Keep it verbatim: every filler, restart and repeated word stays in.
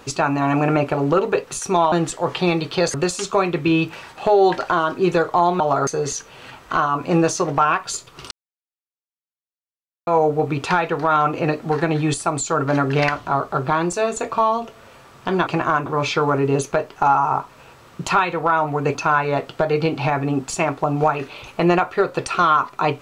on there, and I'm going to make it a little bit small or Candy Kiss. This is going to be hold um, either all colors um, in this little box. So will be tied around, and it, we're going to use some sort of an organ or organza, is it called? I'm not I'm real sure what it is, but uh, tied around where they tie it, but I didn't have any sample in white. And then up here at the top, I